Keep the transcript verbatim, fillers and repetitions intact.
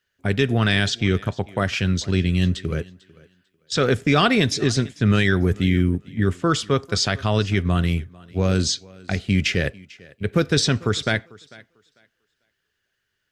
I did want to ask you a couple questions leading into it. So if the audience isn't familiar with you, your first book, The Psychology of Money, was a huge hit. To put this in perspective,